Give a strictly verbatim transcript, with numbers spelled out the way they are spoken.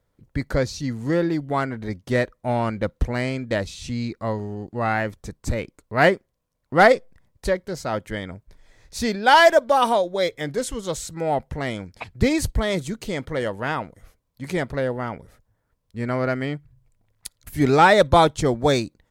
because she really wanted to get on the plane that she arrived to take, right? Right? Check this out, Drano. She lied about her weight, and this was a small plane. These planes you can't play around with. You can't play around with. You know what I mean? If you lie about your weight,